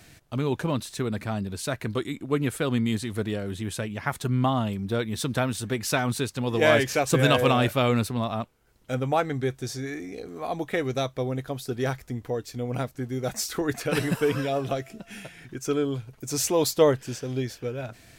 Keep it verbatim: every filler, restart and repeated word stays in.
I mean, we'll come on to Two and a Kind in a second, but when you're filming music videos, you say you have to mime, don't you? Sometimes it's a big sound system, otherwise yeah, exactly. something yeah, off yeah, an yeah. iPhone or something like that. And the miming bit is, I'm okay with that, but when it comes to the acting parts, you know, when I have to do that storytelling thing, I'm like, it's a little, it's a slow start, to say the least, but yeah.